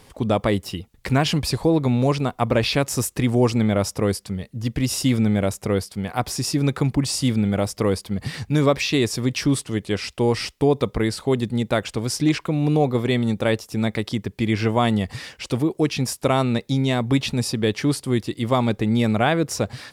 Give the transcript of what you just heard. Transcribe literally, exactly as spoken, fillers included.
куда пойти. К нашим психологам можно обращаться с тревожными расстройствами, депрессивными расстройствами, обсессивно-компульсивными расстройствами. Ну и вообще, если вы чувствуете, что что-то происходит не так, что вы слишком много времени тратите на какие-то переживания, что вы очень странно и необычно себя чувствуете, и вам это не нравится,